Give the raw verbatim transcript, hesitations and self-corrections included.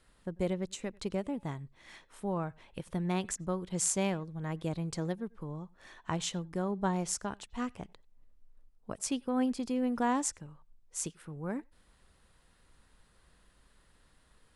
A bit of a trip together then, for if the Manx boat has sailed when I get into Liverpool, I shall go by a Scotch packet. What's he going to do in Glasgow? Seek for work?